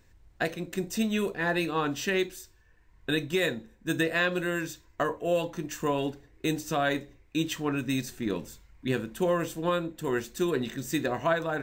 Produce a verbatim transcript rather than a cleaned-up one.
I can continue adding on shapes. And again, the diameters are all controlled inside each one of these fields. We have the torus one, torus two, and you can see the highlighter